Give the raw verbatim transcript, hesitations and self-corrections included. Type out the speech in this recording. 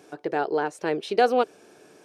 talked about last time. She doesn't want